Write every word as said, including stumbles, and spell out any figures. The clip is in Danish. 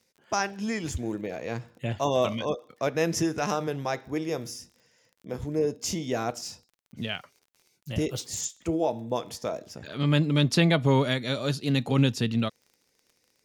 Bare en lille smule mere, ja. ja. Og, og, og, og den anden side, der har man Mike Williams med et hundrede og ti yards. Ja. ja. Det er et stort monster, altså. Ja, men man, man tænker på, at, at en af grundene til, at de nok